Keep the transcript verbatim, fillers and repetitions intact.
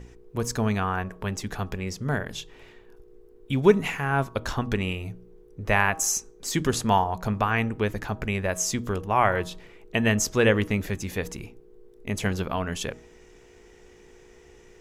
what's going on when two companies merge. You wouldn't have a company that's super small combined with a company that's super large and then split everything fifty-fifty in terms of ownership.